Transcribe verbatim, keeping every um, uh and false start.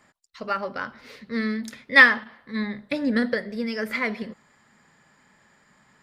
好吧，好吧，嗯，那嗯，哎，你们本地那个菜品